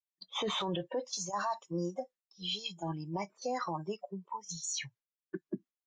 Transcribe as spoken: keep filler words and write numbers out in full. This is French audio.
Ce sont de petits arachnides qui vivent dans les matières en décomposition.